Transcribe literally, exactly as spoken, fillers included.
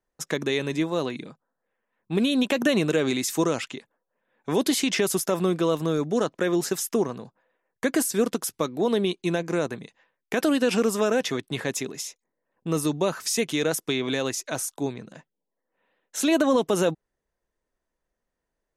когда я надевал ее. Мне никогда не нравились фуражки. Вот и сейчас уставной головной убор отправился в сторону, как и сверток с погонами и наградами, который даже разворачивать не хотелось. На зубах всякий раз появлялась оскомина. Следовало позаботиться.